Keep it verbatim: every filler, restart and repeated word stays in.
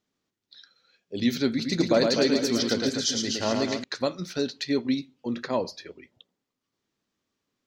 Er lieferte wichtige Beiträge zur statistischen Mechanik, Quantenfeldtheorie und Chaostheorie.